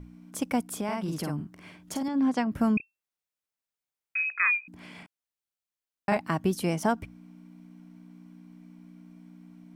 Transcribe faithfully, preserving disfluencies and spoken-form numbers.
치카치약 이 종, 천연 화장품 아비주에서